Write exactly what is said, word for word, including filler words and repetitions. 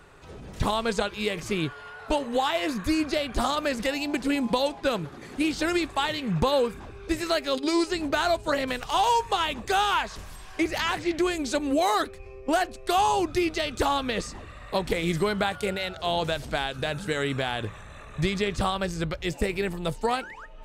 Thomas dot E X E. But why is D J Thomas getting in between both of them? He shouldn't be fighting both. This is like a losing battle for him. And oh my gosh, he's actually doing some work. Let's go, D J Thomas. Okay, he's going back in and oh, that's bad. That's very bad. D J Thomas is, is taking it from the front.